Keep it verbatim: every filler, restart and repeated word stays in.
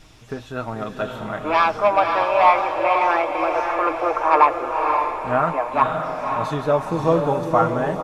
Dus ze gewoon heel de tijd voor mij. Ja, kom maar zo hier uit je benen, maar je moet het volle boek halen. Ja? Ja. Was u zelf vroeger ook rondvaren mee?